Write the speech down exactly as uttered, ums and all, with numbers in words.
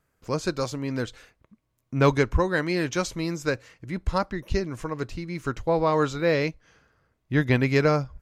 Plus, it doesn't mean there's no good programming. It just means that if you pop your kid in front of a T V for twelve hours a day, you're going to get a